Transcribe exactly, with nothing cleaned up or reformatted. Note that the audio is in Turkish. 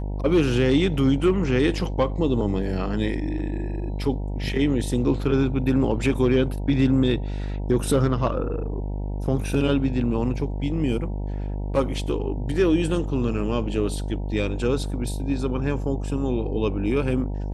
Abi R'yi duydum. R'ye çok bakmadım ama ya. Hani e, çok şey mi, single threaded bir dil mi, object oriented bir dil mi, yoksa hani ha- fonksiyonel bir dil mi, onu çok bilmiyorum. Bak işte o- bir de o yüzden kullanıyorum abi JavaScript'i. Yani JavaScript istediği zaman hem fonksiyonel ol- olabiliyor, hem